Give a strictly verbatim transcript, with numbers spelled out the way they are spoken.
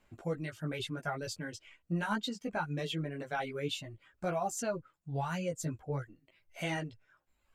important information with our listeners, not just about measurement and evaluation, but also why it's important. And